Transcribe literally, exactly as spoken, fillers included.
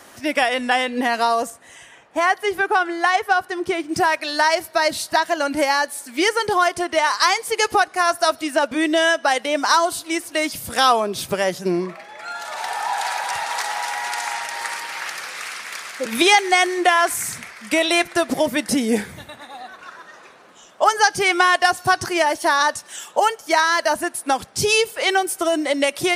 TechnikerInnen da hinten heraus. Herzlich willkommen live auf dem Kirchentag, live bei Stachel und Herz. Wir sind heute der einzige Podcast auf dieser Bühne, bei dem ausschließlich Frauen sprechen. Wir nennen das gelebte Prophetie. Unser Thema, das Patriarchat. Und ja, das sitzt noch tief in uns drin in der Kirche.